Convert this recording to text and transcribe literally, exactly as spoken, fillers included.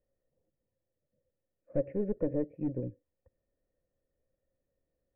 Хочу заказать еду.